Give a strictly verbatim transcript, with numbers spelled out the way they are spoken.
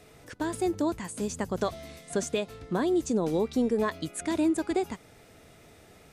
ひゃくパーセント を達成したこと、そして毎日のウォーキングがいつか連続で達成